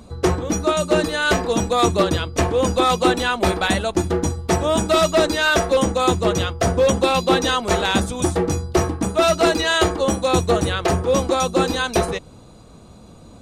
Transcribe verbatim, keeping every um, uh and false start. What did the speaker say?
Kungogoniam, kungogoniam, kungogoniam we bail up. Kungogoniam, kungogoniam, kungogoniam we la sus. Kungogoniam, kungogoniam, kungogoniam ni se.